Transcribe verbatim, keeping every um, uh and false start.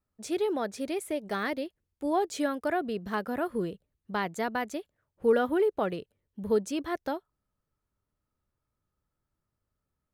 ମଝିରେ ମଝିରେ ସେ ଗାଁରେ ପୁଅ ଝିଅଙ୍କର ବିଭାଘର ହୁଏ, ବାଜା ବାଜେ, ହୁଳହୁଳି ପଡ଼େ, ଭୋଜି ଭାତ